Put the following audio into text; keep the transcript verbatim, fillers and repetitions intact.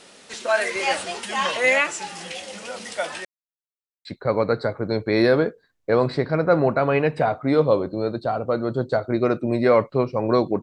শিক্ষকতার চাকরি তুমি পেয়ে যাবে এবং সেখানে তার মোটা মাইনের চাকরিও হবে। তুমি হয়তো চার পাঁচ বছর চাকরি করে তুমি যে অর্থ সংগ্রহ করতে